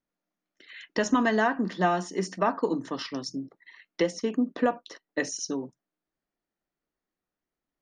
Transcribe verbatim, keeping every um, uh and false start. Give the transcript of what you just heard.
Das Marmeladenglas ist vakuumverschlossen, deswegen ploppt es so.